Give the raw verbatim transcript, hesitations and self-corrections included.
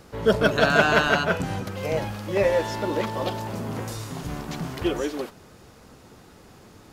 Uh, yeah, yeah, it's got a length on it. Get it reasonably.